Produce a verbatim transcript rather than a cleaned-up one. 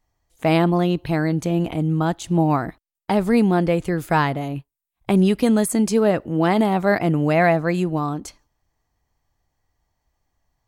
family, parenting, and much more every Monday through Friday. And you can listen to it whenever and wherever you want.